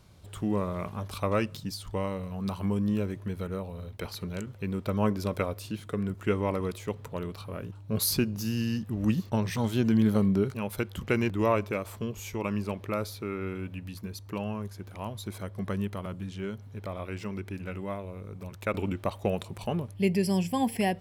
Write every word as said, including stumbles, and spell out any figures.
Tout un, un travail qui soit en harmonie avec mes valeurs euh, personnelles, et notamment avec des impératifs comme ne plus avoir la voiture pour aller au travail. On s'est dit oui en janvier deux mille vingt-deux, et en fait toute l'année Edouard était à fond sur la mise en place euh, du business plan, et cetera. On s'est fait accompagner par la B G E et par la région des Pays de la Loire euh, dans le cadre du parcours entreprendre. Les deux Angevins ont fait appel